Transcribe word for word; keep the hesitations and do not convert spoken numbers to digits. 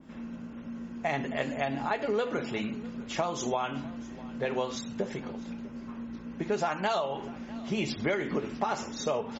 And, and, and I deliberately chose one that was difficult, because I know he's very good at puzzles. So